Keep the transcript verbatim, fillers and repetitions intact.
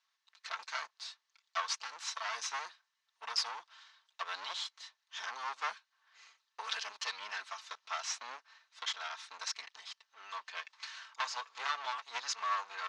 Krankheit, Auslandsreise oder so, aber nicht Hangover oder den Termin einfach verpassen, verschlafen, das gilt nicht. Okay. Also wir haben jedes Mal wieder